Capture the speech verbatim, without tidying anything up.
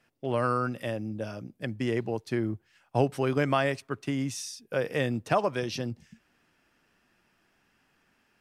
learn and um, and be able to hopefully lend my expertise uh, in television